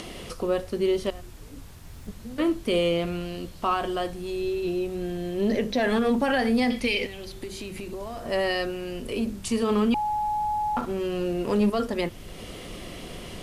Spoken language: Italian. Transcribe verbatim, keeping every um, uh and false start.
Ho scoperto di recente. Ovviamente mh, parla di, mh, cioè non, non parla di niente nello specifico, ehm, i- ci sono ogni, mh, ogni volta viene